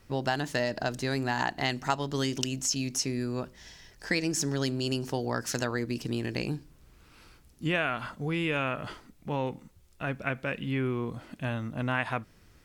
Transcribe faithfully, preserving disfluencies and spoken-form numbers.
benefit of doing that, and probably leads you to creating some really meaningful work for the Ruby community. Yeah, we, uh, well, I, I bet you and, and I have